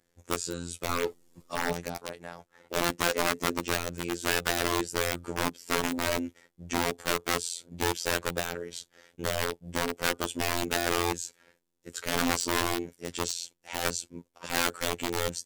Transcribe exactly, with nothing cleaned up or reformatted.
this is about all I got right now. And it, and it did the job. These uh, batteries, they're Group thirty-one dual-purpose deep cycle batteries. Now, dual-purpose marine batteries, it's kind of misleading. It just has higher cranking rates